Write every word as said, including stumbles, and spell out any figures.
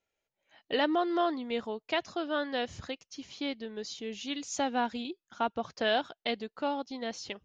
L'amendement numéro quatre-vingt-neuf rectifié de Monsieur Gilles Savary, rapporteur, est de coordination.